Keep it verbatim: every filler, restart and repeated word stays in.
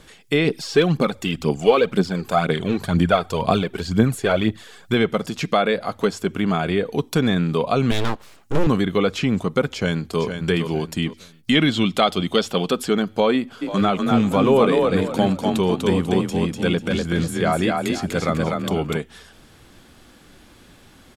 E se un partito vuole presentare un candidato alle presidenziali, deve partecipare a queste primarie ottenendo almeno uno virgola cinque per cento dei voti. Il risultato di questa votazione poi non ha alcun valore nel computo dei voti delle presidenziali che si terranno a ottobre.